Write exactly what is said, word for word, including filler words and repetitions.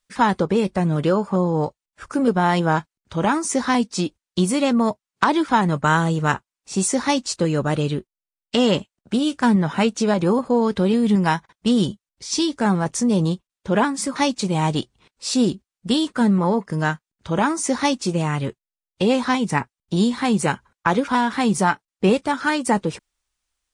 ファとベータの両方を含む場合はトランス配置、いずれもアルファの場合はシス配置と呼ばれる。A、B 間の配置は両方を取り得るが B、C 間は常にトランス配置であり C、D 間も多くがトランス配置である。A 配座、E 配座、アルファ配座、ベータ配座と